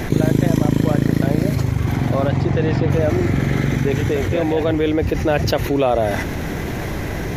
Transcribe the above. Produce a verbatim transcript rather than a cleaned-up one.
इलाका है, हम आपको आज बताएंगे और अच्छी तरीके से हम देखते हैं कि बोगनविल में कितना अच्छा फूल आ रहा है।